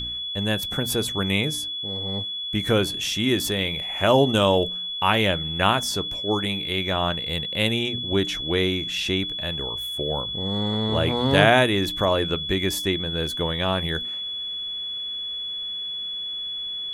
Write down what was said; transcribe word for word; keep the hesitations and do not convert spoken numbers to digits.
and that's Princess Renee's, mm-hmm. because she is saying, hell no, I am not supporting Aegon in any which way, shape, and or form. Mm-hmm. Like, that is probably the biggest statement that is going on here.